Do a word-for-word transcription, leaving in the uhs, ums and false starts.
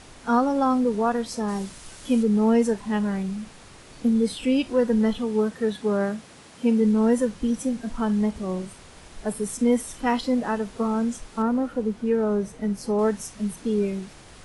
All along the waterside came the noise of hammering. In the street where the metal workers were came the noise of beating upon metals, as the smiths fashioned out of bronze armor for the heroes and swords and spears.